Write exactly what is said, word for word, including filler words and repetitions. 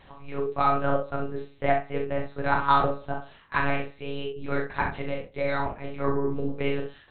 You found out some deceptiveness with a house, and I see you're cutting it down and you're removing